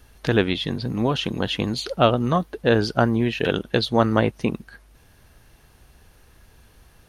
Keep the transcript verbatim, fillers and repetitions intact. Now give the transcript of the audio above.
Televisions and washing machines are not as unusual as one might think.